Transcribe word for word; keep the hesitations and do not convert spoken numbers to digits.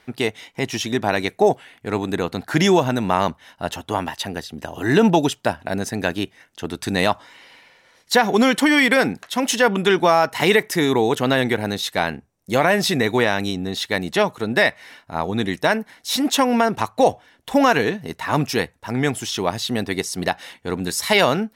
함께 해주시길 바라겠고 여러분들의 어떤 그리워하는 마음 아, 저 또한 마찬가지입니다. 얼른 보고 싶다라는 생각이 저도 드네요. 자, 오늘 토요일은 청취자분들과 다이렉트로 전화 연결하는 시간 열한 시 내 고향이 있는 시간이죠. 그런데 아, 오늘 일단 신청만 받고 통화를 다음 주에 박명수 씨와 하시면 되겠습니다. 여러분들 사연